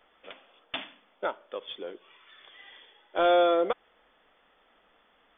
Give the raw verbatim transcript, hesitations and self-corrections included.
Nou, dat is leuk. Uh,